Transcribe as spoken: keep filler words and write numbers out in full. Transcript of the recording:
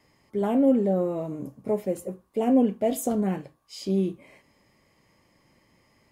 Planul, profes, planul personal și